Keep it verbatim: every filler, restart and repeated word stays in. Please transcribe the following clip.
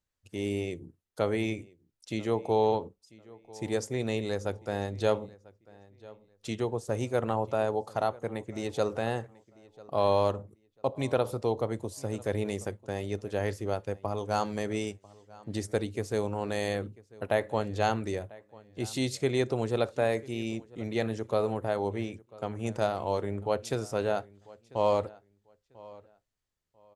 कि कभी चीज़ों को सीरियसली नहीं ले सकते हैं। जब चीज़ों को सही करना होता है वो खराब करने के लिए चलते हैं, और अपनी तरफ से तो कभी कुछ सही कर ही नहीं सकते हैं। ये तो जाहिर सी बात है। पहलगाम में भी जिस तरीके से उन्होंने अटैक को अंजाम दिया, इस चीज़ के लिए तो मुझे लगता है कि इंडिया ने जो कदम उठाया वो भी कम ही था, और इनको अच्छे से सजा और